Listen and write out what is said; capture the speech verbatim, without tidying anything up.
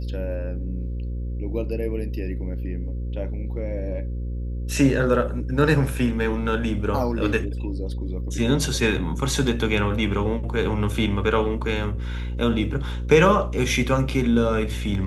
cioè mh, lo guarderei volentieri come film. Cioè, comunque. Sì, allora, non è un film, è un libro. Ah, un Ho libro, detto- scusa, scusa, ho Sì, capito. non so se, forse ho detto che era un libro, comunque è un film, però comunque è un, è un libro. Però è uscito anche il, il film.